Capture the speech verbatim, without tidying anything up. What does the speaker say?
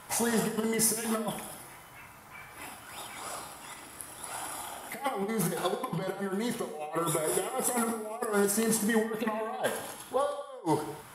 Please give me signal. Kind of lose it a little bit underneath the water, but now it's under the water and it seems to be working all right. Whoa!